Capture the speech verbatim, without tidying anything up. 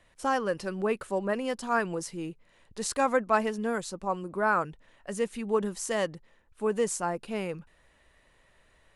Silent and wakeful many a time was he, discovered by his nurse upon the ground, as if he would have said, "For this I came."